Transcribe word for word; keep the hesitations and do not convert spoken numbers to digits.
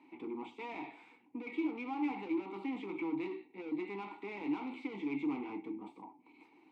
ておりまして、で、昨日にばんに入ってた岩田選手が今日で、えー、出てなくて、並木選手がいちばんに入っておりますと。